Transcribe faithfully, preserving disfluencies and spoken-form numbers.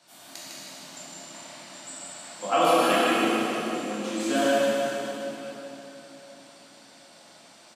Well, I was pretty happy with what you said.